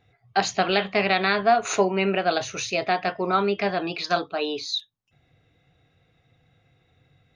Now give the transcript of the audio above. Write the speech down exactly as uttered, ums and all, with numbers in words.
Establert a Granada, fou membre de la Societat Econòmica d'Amics del País.